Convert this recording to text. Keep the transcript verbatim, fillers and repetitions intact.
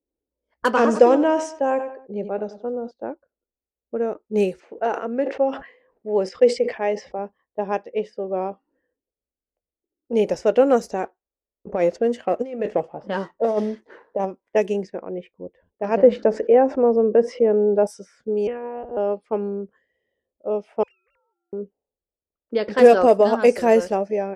Aber Am hast du Donnerstag ne, war das Donnerstag? Oder ne, f äh, am Mittwoch, wo es richtig heiß war, da hatte ich sogar ne, das war Donnerstag. Boah, jetzt bin ich rau ne, Mittwoch war's. Ja. Ähm, da da ging's mir auch nicht gut. Da hatte Okay. ich das erste Mal so 'n bisschen, dass es mir, äh, vom äh, vom Ja, Kreislauf, Körper ne, beha äh, hast du gesagt. Kreislauf, ja,